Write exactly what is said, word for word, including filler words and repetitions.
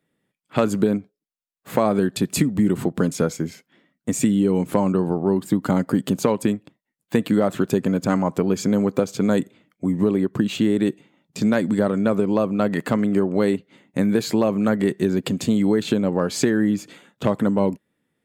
husband, father to two beautiful princesses, and C E O and founder of A Road Through Concrete Consulting. Thank you guys for taking the time out to listen in with us tonight. We really appreciate it. Tonight, we got another love nugget coming your way, and this love nugget is a continuation of our series talking about